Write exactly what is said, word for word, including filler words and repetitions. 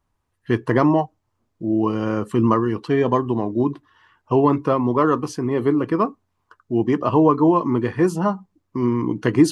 في التجمع، وفي المريوطية برضو موجود. هو انت مجرد بس ان هي فيلا كده، وبيبقى هو جوه مجهزها م، تجهيز